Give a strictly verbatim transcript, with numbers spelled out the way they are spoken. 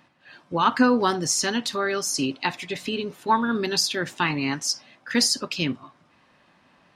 Wako won the senatorial seat after defeating former Minister of Finance Chris Okemo.